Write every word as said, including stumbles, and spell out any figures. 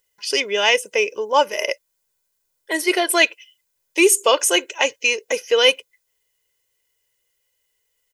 actually realize that they love it. And it's because, like, these books, like, I feel, I feel like